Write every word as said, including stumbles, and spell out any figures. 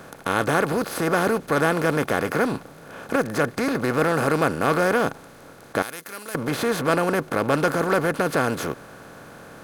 आधारभूत सेवाहरू प्रदान गर्ने कार्यक्रम र जटिल विवरणहरूमा नगएर कार्यक्रमलाई विशेष बनाउने प्रबन्धकहरूलाई भेट्न चाहन्छु।